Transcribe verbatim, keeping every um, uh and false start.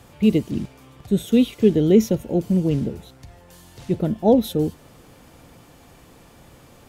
repeatedly to switch through the list of open windows. You can also